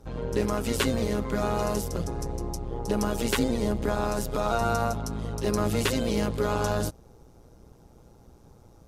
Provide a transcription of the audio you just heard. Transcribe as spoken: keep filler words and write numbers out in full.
Them have you see me and prosper. Them have you see me and prosper. Them have you see me and prosper.